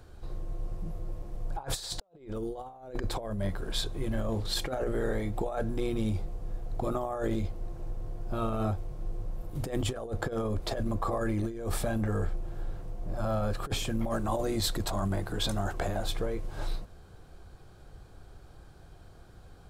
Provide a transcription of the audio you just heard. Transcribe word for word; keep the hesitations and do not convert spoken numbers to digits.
I've studied a lot of guitar makers, you know, Stradivari, Guadagnini, Guarneri, uh, D'Angelico, Ted McCarty, Leo Fender, uh, Christian Martin, all these guitar makers in our past, right?